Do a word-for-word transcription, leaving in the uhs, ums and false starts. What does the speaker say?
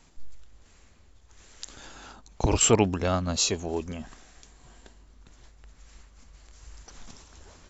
курс рубля на сегодня